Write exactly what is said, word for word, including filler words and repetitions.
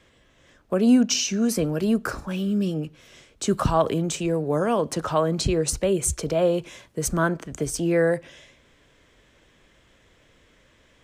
What are you choosing? What are you claiming to call into your world, to call into your space today, this month, this year?